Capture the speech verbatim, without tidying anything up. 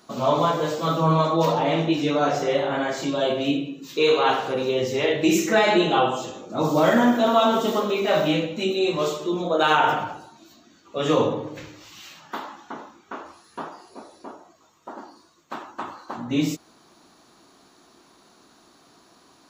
નવમા દસમા ધોરણમાં બહુ આઈએમપી જેવા છે, આના સિવાય બી એ વાત કરીએ છે ડિસ્ક્રાઇબિંગ આવશે. હવે વર્ણન કરવાનું છે પણ બેટા વ્યક્તિની વસ્તુનું પદાર્થ. તો જો this